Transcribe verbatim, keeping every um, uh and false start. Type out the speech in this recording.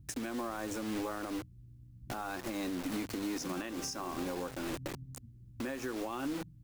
memorize them, learn them, uh, and you can use them on any song. They'll work on anything. Measure one